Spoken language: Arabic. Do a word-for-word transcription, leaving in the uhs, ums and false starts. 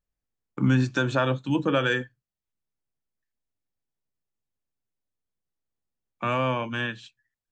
مش انت مش على الاخطبوط ولا على ايه؟ اه ماشي.